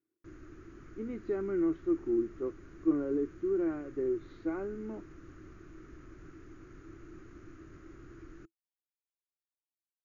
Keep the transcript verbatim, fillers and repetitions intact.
Iniziamo il nostro culto con la lettura del Salmo